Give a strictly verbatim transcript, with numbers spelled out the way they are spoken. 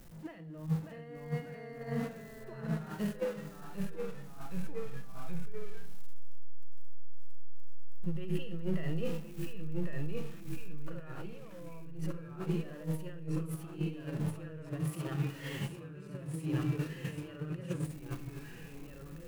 Bello, bello. Dei film intendi? Dei film intendi? Allora, io mi sono venuti alla ragazzina che consigli, alla ragazzina della ragazzina. Io ho visto la ragazzina, mi ero piaciuta.